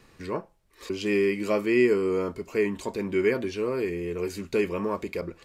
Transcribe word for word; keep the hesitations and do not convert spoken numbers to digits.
juin. J'ai gravé euh, à peu près une trentaine de verres déjà et le résultat est vraiment impeccable.